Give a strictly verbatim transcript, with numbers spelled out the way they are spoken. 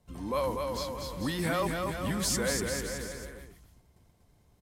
Lowe's, we help, you save.